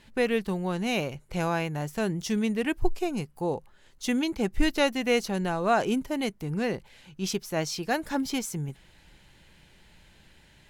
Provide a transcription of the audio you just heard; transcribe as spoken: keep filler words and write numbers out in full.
특배를 동원해 대화에 나선 주민들을 폭행했고 주민 대표자들의 전화와 인터넷 등을 이십사 시간 감시했습니다.